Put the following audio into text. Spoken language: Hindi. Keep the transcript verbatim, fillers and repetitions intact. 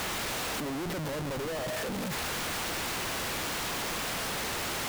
ये तो बहुत बढ़िया ऑप्शन है।